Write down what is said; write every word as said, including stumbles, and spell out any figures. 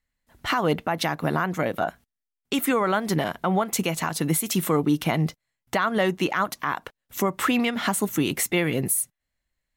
powered by Jaguar Land Rover. If you're a Londoner and want to get out of the city for a weekend, download the Out app for a premium hassle-free experience.